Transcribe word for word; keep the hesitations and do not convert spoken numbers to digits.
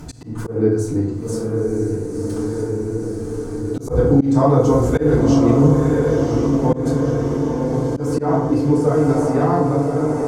die Quelle des Lebens. Das hat der Puritaner John Flavel geschrieben. Und das Jahr, ich muss sagen, das Jahr